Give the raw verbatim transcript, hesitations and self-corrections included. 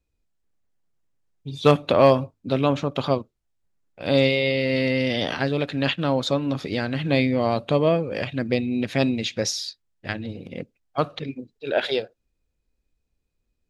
بالظبط، اه ده اللي هو مشروع التخرج. آه عايز اقول لك ان احنا وصلنا في، يعني احنا يعتبر احنا بنفنش بس يعني، حط المادة الأخيرة.